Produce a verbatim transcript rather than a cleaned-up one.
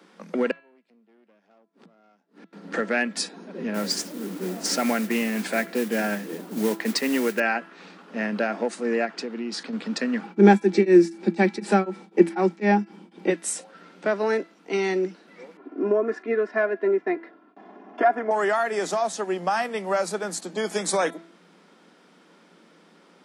whatever we can do to help uh, prevent, you know, s- someone being infected, uh, we'll continue with that, and uh, hopefully the activities can continue. The message is protect yourself. It's out there. It's prevalent, and more mosquitoes have it than you think. Kathy Moriarty is also reminding residents to do things like